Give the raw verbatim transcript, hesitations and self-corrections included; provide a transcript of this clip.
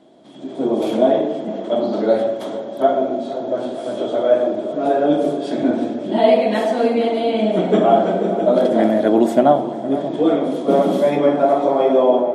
Dziękuję bardzo zagranie. Bardzo zagranie. Nacho zagranie. Dale, que Nacho hoy viene... Viene revolucionado. Bueno, pues, Nacho ha ido